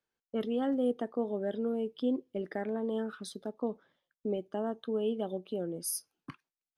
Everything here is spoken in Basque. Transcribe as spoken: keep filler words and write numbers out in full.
Herrialdeetako gobernuekin elkarlanean jasotako metadatuei dagokionez.